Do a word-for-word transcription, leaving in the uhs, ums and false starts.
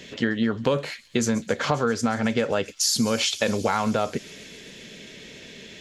your your book isn't, the cover is not going to get like smushed and wound up